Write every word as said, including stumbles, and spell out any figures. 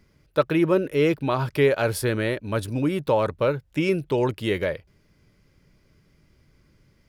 تقریباً ایک ماہ کے عرصے میں مجموعی طور پر تین توڑ کیے گئے۔